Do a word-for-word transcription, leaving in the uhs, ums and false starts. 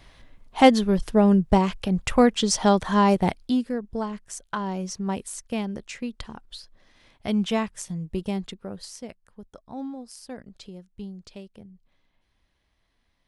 Heads were thrown back and torches held high that eager Black's eyes might scan the treetops, and Jackson began to grow sick with the almost certainty of being taken.